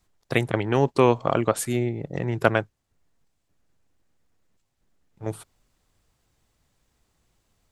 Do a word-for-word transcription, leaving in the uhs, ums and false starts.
treinta minutos, algo así en internet. Uf,